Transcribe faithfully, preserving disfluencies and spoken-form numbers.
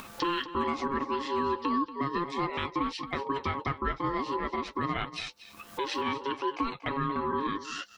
Una supervisió útil, la dotze metres a vuitanta-quatre decímetres quadrats. O sigui, típica en un euro.